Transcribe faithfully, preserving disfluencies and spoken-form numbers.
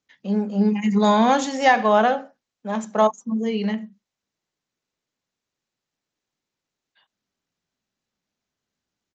Em em mais longes e agora nas próximas aí, né.